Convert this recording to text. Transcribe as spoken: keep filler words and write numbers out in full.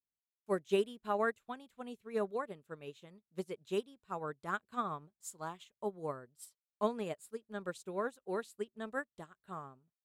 For J D Power twenty twenty-three award information, visit j d power dot com slash awards. Only at Sleep Number stores or sleep number dot com.